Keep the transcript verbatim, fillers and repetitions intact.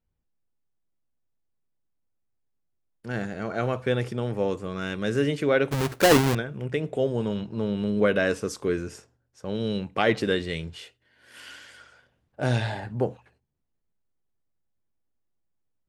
É, é é uma pena que não voltam, né? Mas a gente guarda com muito carinho, né? Não tem como não, não, não guardar essas coisas. São parte da gente. Ah, bom,